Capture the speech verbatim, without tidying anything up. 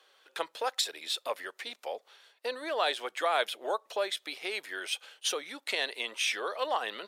complexities of your people and realize what drives workplace behaviors so you can ensure alignment